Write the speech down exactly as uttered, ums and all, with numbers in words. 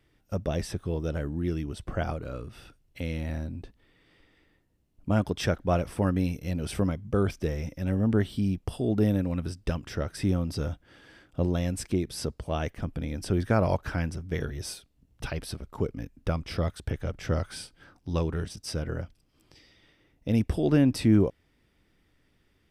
a bicycle that I really was proud of. And my Uncle Chuck bought it for me, and it was for my birthday. And I remember he pulled in in one of his dump trucks. He owns a, a landscape supply company, and so he's got all kinds of various types of equipment, dump trucks, pickup trucks, loaders, et cetera. And he pulled into